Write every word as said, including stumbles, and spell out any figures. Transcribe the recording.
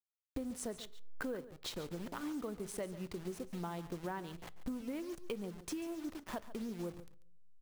been such good children that I'm going to send you to visit my granny, who lives in a dear little hut in the wood.